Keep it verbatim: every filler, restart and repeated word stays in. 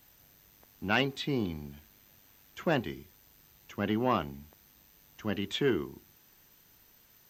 nineteen, twenty, twenty-one, twenty-two.